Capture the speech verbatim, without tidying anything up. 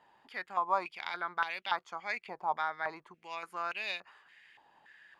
کتابایی که الان برای بچه‌های کتاب اولی تو بازاره